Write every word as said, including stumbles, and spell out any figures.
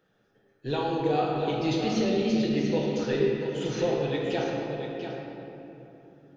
Langa était spécialiste des portraits sous forme de cartes.